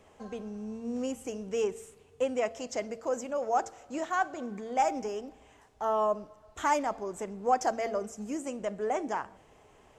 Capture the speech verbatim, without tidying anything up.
been missing this in their kitchen, because you know what? You have been blending um, pineapples and watermelons using the blender.